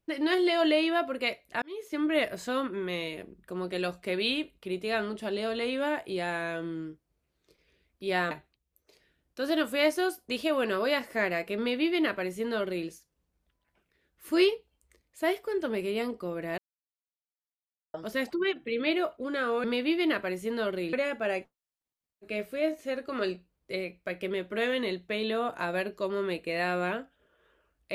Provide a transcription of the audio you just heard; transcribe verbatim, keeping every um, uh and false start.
No es Leo Leiva porque a mí siempre, yo me, como que los que vi critican mucho a Leo Leiva y a, y a... Entonces no fui a esos, dije, bueno, voy a Jara, que me viven apareciendo reels. Fui, ¿sabes cuánto me querían cobrar? O sea, estuve primero una hora, me viven apareciendo reels. Era para que fui a hacer como el, eh, para que me prueben el pelo a ver cómo me quedaba.